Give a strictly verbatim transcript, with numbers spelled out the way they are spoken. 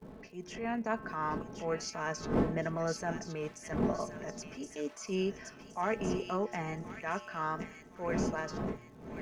patreon.com forward slash minimalism made simple. That's P A T R E O N dot com forward slash